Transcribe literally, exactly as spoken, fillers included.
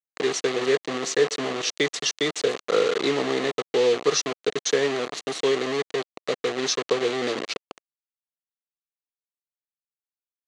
prije svega u ljetnim mjesecima na špici špice e, imamo i nekako vršno opterećenje, odnosno svoj limite, tako više od toga i ne može.